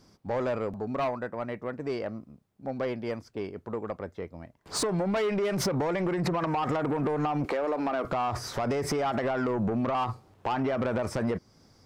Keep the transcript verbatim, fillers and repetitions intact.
Bowler Bumrah ఉండటం అనేటువంటిది ముంబై ఇండియన్స్కి ఎప్పుడు కూడా ప్రత్యేకమే. సో ముంబై ఇండియన్స్ బౌలింగ్ గురించి మనం మాట్లాడుకుంటూ ఉన్నాం. కేవలం మన యొక్క స్వదేశీ ఆటగాళ్ళు బుమ్రా, పాండ్యా బ్రదర్స్ అని చెప్పి